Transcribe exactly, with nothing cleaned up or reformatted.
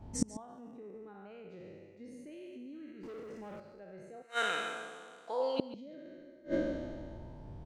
mostram que houve uma média de seis mil e duzentas mortes por A V C ao ano, com um